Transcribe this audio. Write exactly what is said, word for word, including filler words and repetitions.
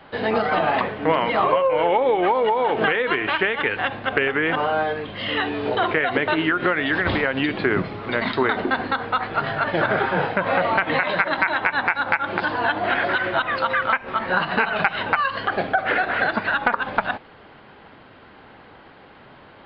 Come on. Whoa, whoa, whoa, baby, shake it, baby. Okay, Mickey, you're gonna you're gonna be on YouTube next week.